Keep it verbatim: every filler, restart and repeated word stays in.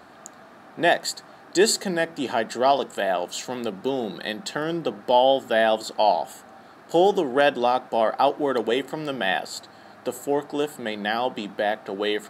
Next, disconnect the hydraulic valves from the boom and turn the ball valves off. Pull the red lock bar outward away from the mast. The forklift may now be backed away from